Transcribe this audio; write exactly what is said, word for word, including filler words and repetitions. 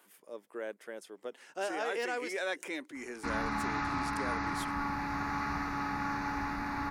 of grad transfer. But uh, See, I, I and I was he, that can't be his attitude. He's got to be.